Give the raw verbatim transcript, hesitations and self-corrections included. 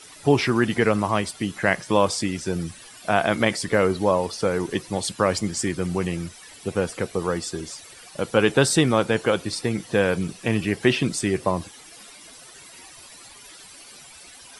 Porsche were really good on the high-speed tracks last season uh, at Mexico as well, so it's not surprising to see them winning the first couple of races. Uh, but it does seem like they've got a distinct um, energy efficiency advantage.